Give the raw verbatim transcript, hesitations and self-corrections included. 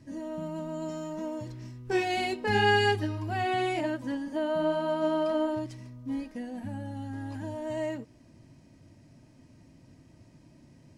Lord, prepare the way of the Lord, make a highway.